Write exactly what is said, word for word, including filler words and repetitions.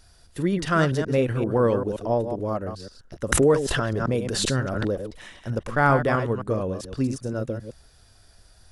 Three times it made her whirl with all the waters. The fourth time it made the stern uplift, and the prow downward go, as pleased another.